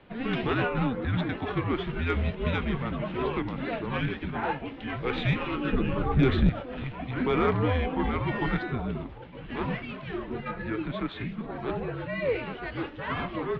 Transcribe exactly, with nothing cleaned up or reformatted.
Vale, no, tienes que cogerlo así, mira, mira mi mano, esta mano, la mano izquierda. Así y así. Y, y pararlo y ponerlo con este dedo. ¿Vale? Y haces así. ¿Vale?